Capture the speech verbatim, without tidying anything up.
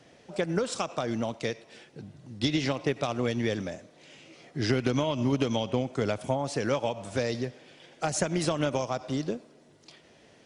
qu'elle ne sera pas une enquête diligentée par l'ONU elle-même. Je demande, nous demandons que la France et l'Europe veillent à sa mise en œuvre rapide,